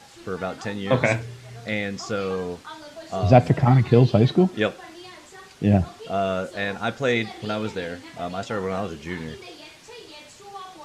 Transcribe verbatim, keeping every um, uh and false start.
for about ten years. Okay. And so... Um, Is that Taconic Hills High School? Yep. Yeah. Uh, and I played when I was there. Um, I started when I was a junior.